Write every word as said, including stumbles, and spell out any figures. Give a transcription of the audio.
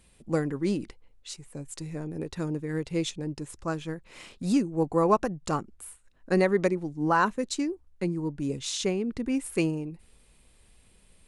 "Learn to read," she says to him in a tone of irritation and displeasure. "You will grow up a dunce, and everybody will laugh at you, and you will be ashamed to be seen."